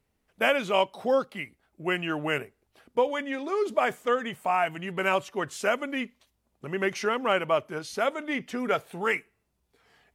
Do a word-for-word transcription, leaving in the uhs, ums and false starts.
That is all quirky when you're winning. But when you lose by thirty-five and you've been outscored seventy, let me make sure I'm right about this, seventy-two to three,